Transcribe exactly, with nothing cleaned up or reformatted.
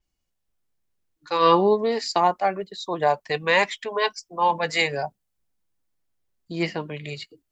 गाँवों में सात आठ बजे सो जाते हैं, मैक्स टू मैक्स नौ बजेगा, ये समझ लीजिए।